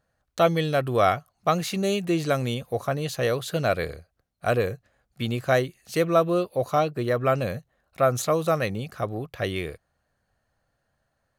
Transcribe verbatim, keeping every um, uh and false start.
तामिलनाडुआ बांसिनै दैज्लांनि अखानि सायाव सोनारो आरो बिनिखाय जेब्लाबो अखा गैयाब्लानो रानस्राव जानायनि खाबु थायो।